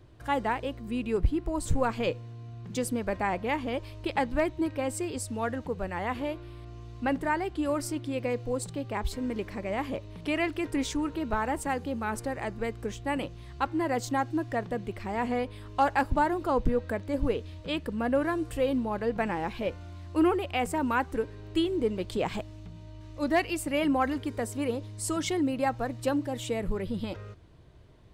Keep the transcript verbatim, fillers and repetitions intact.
कायदा एक वीडियो भी पोस्ट हुआ है जिसमें बताया गया है कि अद्वैत ने कैसे इस मॉडल को बनाया है। मंत्रालय की ओर से किए गए पोस्ट के कैप्शन में लिखा गया है, केरल के त्रिशूर के बारह साल के मास्टर अद्वैत कृष्णा ने अपना रचनात्मक करतब दिखाया है और अखबारों का उपयोग करते हुए एक मनोरम ट्रेन मॉडल बनाया है। उन्होंने ऐसा मात्र तीन दिन में किया है। उधर इस रेल मॉडल की तस्वीरें सोशल मीडिया पर जमकर शेयर हो रही हैं।